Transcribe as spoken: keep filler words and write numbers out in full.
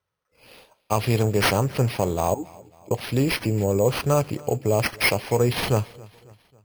Auf ihrem gesamten Verlauf durchfließt die Molosna die Oblast Saporischschja.